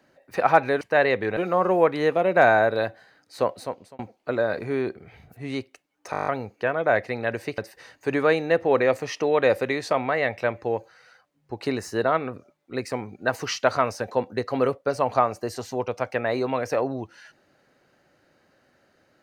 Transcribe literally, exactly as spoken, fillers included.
Hade du där erbjudande någon rådgivare där som, som, som eller hur, hur gick tankarna där kring när du fick det? För du var inne på det, jag förstår det, för det är ju samma egentligen på, på killsidan. Liksom, när första chansen kom, det kommer upp en sån chans, det är så svårt att tacka nej och många säger oh,